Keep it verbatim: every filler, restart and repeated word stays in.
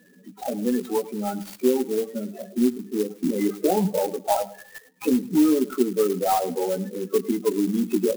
ten minutes working on skills or working on technique into a, you know, your form falls apart, can really prove very valuable. And, and for people who need to get